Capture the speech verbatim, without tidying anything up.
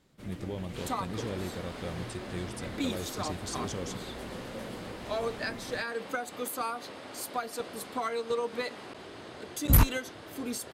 niitä voimantuotteen isoja liikeratoja, mutta sitten just se, että lajissa spesifissä isoissa. All with extra added fresco sauce, spice up this party a little bit. Two liters, foodie